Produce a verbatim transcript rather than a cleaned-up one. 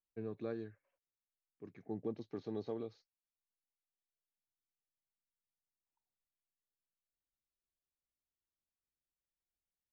En Outlier, porque ¿con cuántas personas hablas?